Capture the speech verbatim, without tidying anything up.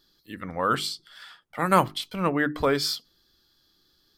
even worse. But I don't know, just been in a weird place.